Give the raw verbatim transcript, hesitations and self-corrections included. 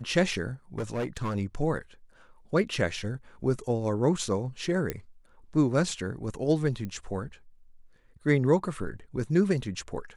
Cheshire with light tawny port, White Cheshire with Oloroso sherry, Blue Leicester with old vintage port, Green Roquefort with new vintage port.